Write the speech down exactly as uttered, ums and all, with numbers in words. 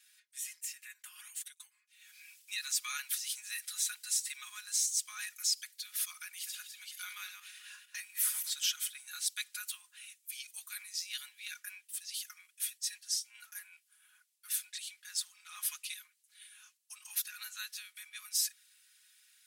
Wie sind Sie denn darauf gekommen? Ja, das war an sich ein sehr interessantes Thema, weil es zwei Aspekte vereinigt hat. Nämlich einmal einen volkswirtschaftlichen Aspekt, also wie organisieren wir an für sich am effizientesten einen öffentlichen Personennahverkehr. Und auf der anderen Seite, wenn wir uns